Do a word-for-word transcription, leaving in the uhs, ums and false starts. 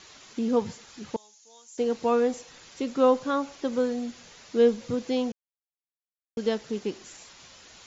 He hopes for more Singaporeans to grow comfortable with putting to their critics.